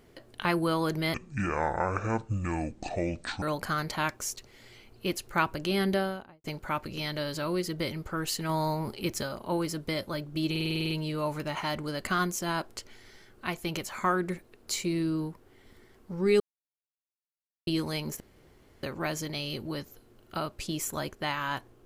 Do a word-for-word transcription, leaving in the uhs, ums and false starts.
I will admit. Yeah, I have no cultural context. It's propaganda. I think propaganda is always a bit impersonal. It's a, always a bit like beating you over the head with a concept. I think it's hard to really feelings that resonate with a piece like that.